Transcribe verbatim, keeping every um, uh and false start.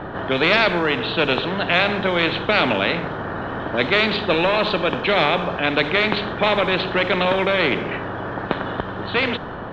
to the average citizen and to his family against the loss of a job and against poverty-stricken old age. It seems